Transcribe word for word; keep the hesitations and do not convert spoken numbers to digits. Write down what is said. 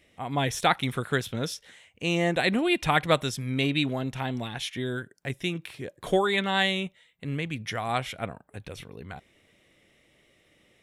my stocking for Christmas. And I know we had talked about this maybe one time last year. I think Corey and I, and maybe Josh, I don't, it doesn't really matter.